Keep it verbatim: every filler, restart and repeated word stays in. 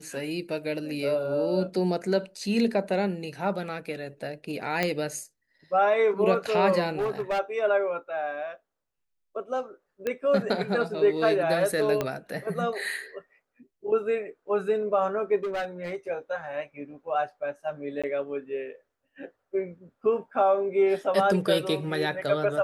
सही पकड़ लिए वो अ, तो, मतलब चील का तरह निगाह बना के रहता है कि आए बस, भाई पूरा वो तो खा जाना वो तो है। बात ही अलग होता है। मतलब देखो, एकदम से वो देखा एकदम जाए से तो अलग बात है। मतलब उस दिन उस दिन बहनों के दिमाग में यही चलता है कि रुको आज पैसा मिलेगा मुझे, खूब खाऊंगी, ए सामान तुमको एक एक खरीदूंगी, मजाक का मेकअप का बात